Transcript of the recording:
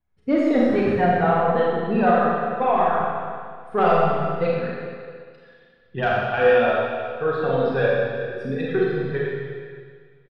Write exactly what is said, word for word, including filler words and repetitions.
This just makes us, Donald, that we are far from victory. Yeah, I uh, first I want to say it's it's an interesting picture